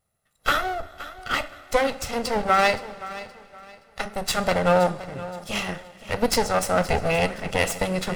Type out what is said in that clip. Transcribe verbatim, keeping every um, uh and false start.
Um, I don't tend to write at the trumpet at all. Yeah, which is also a bit weird, I guess, being a trumpet